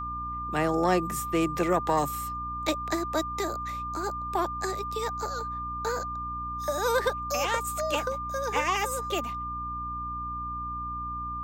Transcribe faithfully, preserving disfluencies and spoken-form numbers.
My legs, they drop off. Uh, uh, but, uh, uh, but, uh, yeah, uh, uh, uh, ask it, ask it.